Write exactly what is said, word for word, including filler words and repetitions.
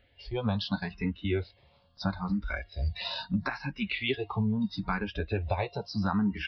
für Menschenrechte in Kiew zweitausenddreizehn. Und das hat die queere Community beider Städte weiter zusammengeschweißt.